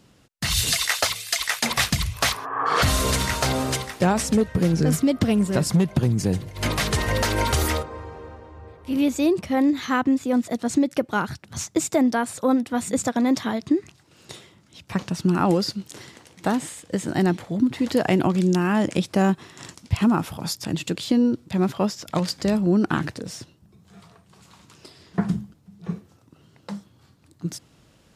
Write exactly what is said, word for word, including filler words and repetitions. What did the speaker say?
Das Mitbringsel. Das Mitbringsel. Das Mitbringsel. Wie wir sehen können, haben Sie uns etwas mitgebracht. Was ist denn das und was ist darin enthalten? Ich packe das mal aus. Das ist in einer Probentüte ein original echter Permafrost. Ein Stückchen Permafrost aus der hohen Arktis. Und